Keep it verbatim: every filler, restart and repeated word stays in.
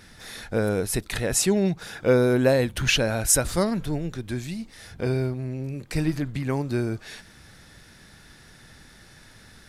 Euh, cette création, euh, là, elle touche à sa fin, donc, de vie. Euh, quel est le bilan de...